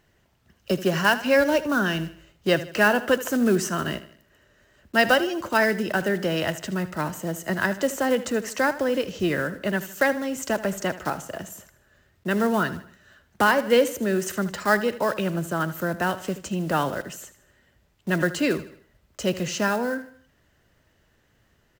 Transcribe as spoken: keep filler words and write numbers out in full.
If you have hair like mine, you've got to put some mousse on it. My buddy inquired the other day as to my process, and I've decided to extrapolate it here in a friendly step-by-step process. Number one, buy this mousse from Target or Amazon for about fifteen dollars. Number two, take a shower,